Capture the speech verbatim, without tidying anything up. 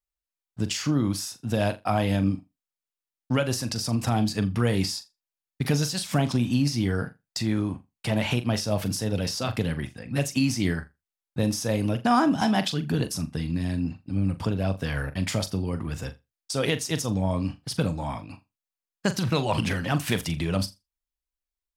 the truth that I am reticent to sometimes embrace, because it's just frankly easier to kind of hate myself and say that I suck at everything. That's easier than saying like, no, I'm I'm actually good at something and I'm going to put it out there and trust the Lord with it. So it's it's a long, it's been a long, it's been a long journey. I'm fifty, dude. I'm